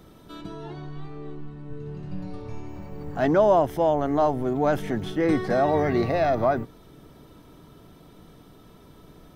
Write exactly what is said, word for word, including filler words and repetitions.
I know I'll fall in love with Western states. I already have. I've